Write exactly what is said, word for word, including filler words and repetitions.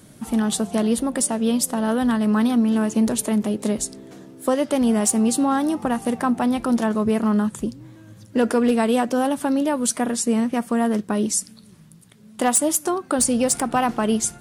nacionalsocialismo que se había instalado en Alemania en mil novecientos treinta y tres. Fue detenida ese mismo año por hacer campaña contra el gobierno nazi, lo que obligaría a toda la familia a buscar residencia fuera del país. Tras esto, consiguió escapar a París,